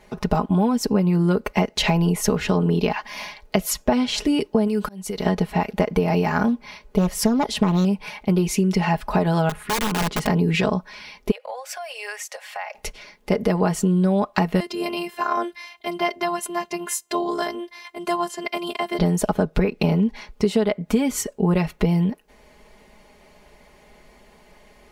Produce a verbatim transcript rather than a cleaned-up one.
talked about most when you look at Chinese social media, especially when you consider the fact that they are young, they have so much money, and they seem to have quite a lot of freedom, which is unusual. They also used the fact that there was no other D N A found, and that there was nothing stolen, and there wasn't any evidence of a break-in, to show that this would have been